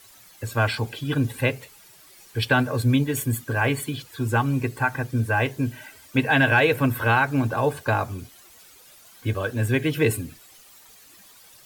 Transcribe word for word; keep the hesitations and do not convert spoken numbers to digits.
Es war schockierend fett, bestand aus mindestens dreißig zusammengetackerten Seiten mit einer Reihe von Fragen und Aufgaben. Die wollten es wirklich wissen.